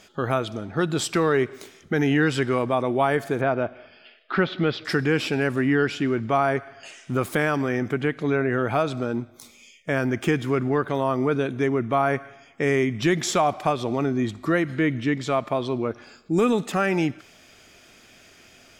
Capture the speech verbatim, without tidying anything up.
her husband. Heard the story many years ago about a wife that had a Christmas tradition. Every year she would buy the family, and particularly her husband, and the kids would work along with it. They would buy a jigsaw puzzle, one of these great big jigsaw puzzles with little tiny